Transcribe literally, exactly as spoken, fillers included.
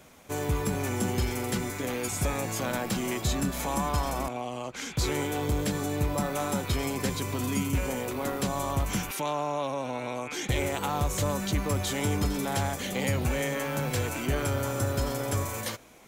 That sometimes get you far. Dream, I love dream that you believe in, work hard, fall, and also keep a dream alive and well, yeah.